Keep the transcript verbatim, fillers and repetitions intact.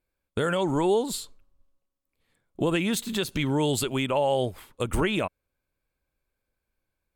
There are no rules? Well, they used to just be rules that we'd all agree on.